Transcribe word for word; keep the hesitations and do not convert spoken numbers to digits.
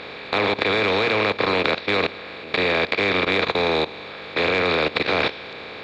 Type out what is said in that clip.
algo que ver o era una prolongación de aquel viejo herrero del Alpizar.